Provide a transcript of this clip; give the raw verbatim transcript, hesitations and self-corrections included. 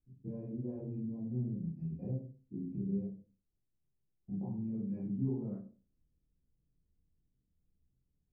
vergilerdenlerden nedeniyle ülkede bu konuya vergi olarak